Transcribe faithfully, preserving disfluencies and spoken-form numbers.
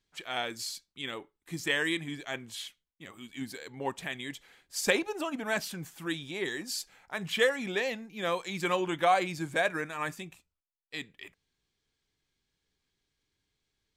as, you know, Kazarian, who's, and, you know, who's, who's more tenured. Saban's only been wrestling three years, and Jerry Lynn, you know, he's an older guy, he's a veteran, and I think it, it